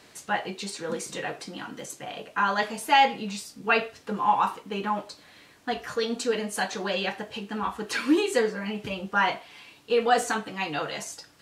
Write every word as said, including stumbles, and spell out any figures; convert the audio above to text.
but it just really stood out to me on this bag. Uh, like I said, you just wipe them off. They don't like cling to it in such a way you have to pick them off with tweezers or anything, but it was something I noticed.